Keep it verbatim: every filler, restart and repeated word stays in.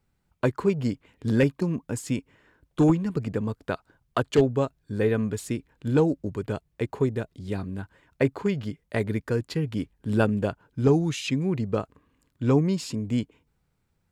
ꯑꯩꯈꯣꯏꯒꯤ ꯂꯩꯇꯨꯝ ꯑꯁꯤ ꯇꯣꯏꯅꯕꯒꯤꯗꯃꯛꯇ ꯑꯆꯧꯕ ꯂꯩꯔꯝꯕꯁꯤ ꯂꯧ ꯎꯕꯗ ꯑꯩꯈꯣꯏꯗ ꯌꯥꯝꯅ ꯑꯩꯈꯣꯏꯒꯤ ꯑꯦꯒ꯭ꯔꯤꯀꯜꯆꯔꯒꯤ ꯂꯝꯗ ꯂꯧꯎ ꯁꯤꯡꯎꯔꯤꯕ ꯂꯧꯃꯤꯁꯤꯡꯗꯤ